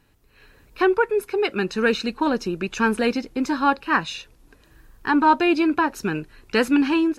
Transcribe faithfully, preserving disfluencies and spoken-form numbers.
Can Britain's commitment to racial equality be translated into hard cash? And Barbadian batsman Desmond Haynes